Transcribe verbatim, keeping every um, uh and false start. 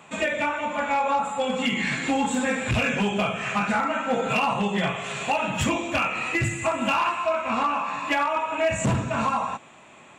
के कानों तक आवाज पहुंची तो उसने खड़े होकर अचानक वो खड़ा हो गया और झुककर इस अंदाज पर कहा कि आपने सब कहा।